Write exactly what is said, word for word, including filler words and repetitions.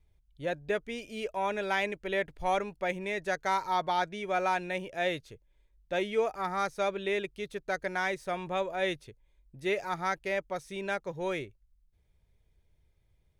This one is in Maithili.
यद्यपि ई ऑनलाइन प्लेटफॉर्म पहिने जकाँ आबादीवला नहि अछि, तैओ अहाँसभ लेल किछु तकनाइ सम्भव अछि जे अहाँकेँ पसिनक होय।